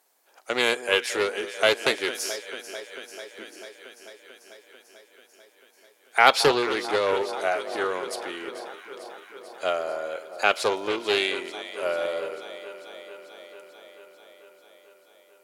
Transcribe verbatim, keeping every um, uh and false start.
I mean, it, it's really, it, I think it's absolutely go at your own speed. Uh, absolutely. Uh,